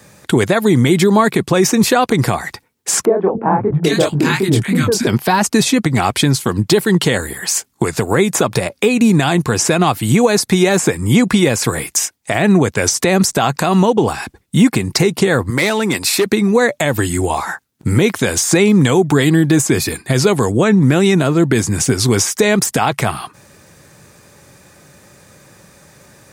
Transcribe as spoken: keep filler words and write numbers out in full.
with every major marketplace and shopping cart. Schedule package pickup, Schedule package pickups and fastest shipping options from different carriers, with rates up to eighty-nine percent off U S P S and U P S rates. And with the Stamps dot com mobile app, you can take care of mailing and shipping wherever you are. Make the same no-brainer decision as over one million other businesses with Stamps dot com.